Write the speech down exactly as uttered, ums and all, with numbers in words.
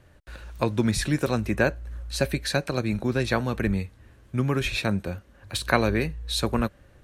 El domicili de l'entitat s'ha fixat a l'avinguda Jaume primer, número seixanta, escala B, segona.